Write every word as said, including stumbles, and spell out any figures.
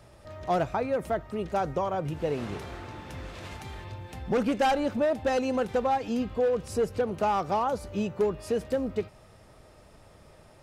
और higher factory का दौरा भी करेंगे। मुल्क की तारीख में पहली मर्तबा ई कोर्ट सिस्टम का आगाज। ई कोर्ट सिस्टम